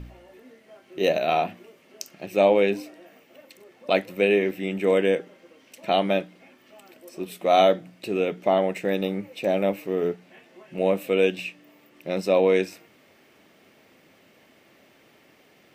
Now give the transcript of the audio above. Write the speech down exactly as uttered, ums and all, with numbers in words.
yeah, uh, as always, like the video if you enjoyed it, comment, subscribe to the Primal Training channel for more footage, and as always,